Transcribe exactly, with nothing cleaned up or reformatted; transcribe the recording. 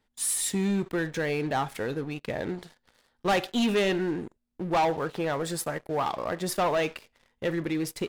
super drained after the weekend. Like, even while working, I was just like, wow, I just felt like everybody was t-